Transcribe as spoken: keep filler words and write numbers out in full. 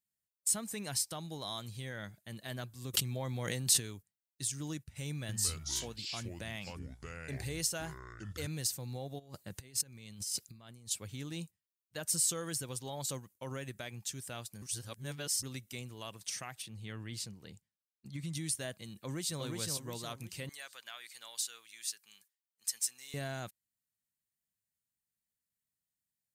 something I stumbled on here and end up looking more and more into is really payments for the unbanked. M-Pesa, M is for mobile, and Pesa means money in Swahili. That's a service that was launched already back in two thousand. Never really gained a lot of traction here recently. You can use that in originally it was rolled out in Kenya, but now you can also use it in, in Tanzania.